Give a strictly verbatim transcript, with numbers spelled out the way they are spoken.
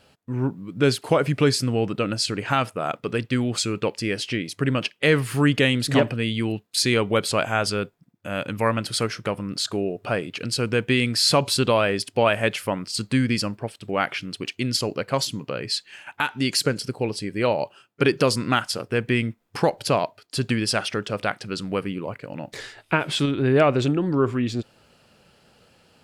r- there's quite a few places in the world that don't necessarily have that, but they do also adopt E S Gs. Pretty much every games company yep. you'll see a website has a uh, environmental social governance score page, and so they're being subsidized by hedge funds to do these unprofitable actions which insult their customer base at the expense of the quality of the art. But it doesn't matter. They're being propped up to do this astroturfed activism, whether you like it or not. Absolutely, they are. There's a number of reasons.